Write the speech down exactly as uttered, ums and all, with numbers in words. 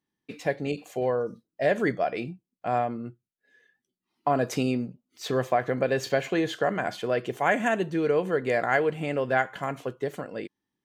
technique for everybody um, on a team to reflect on, but especially a scrum master. Like if I had to do it over again, I would handle that conflict differently.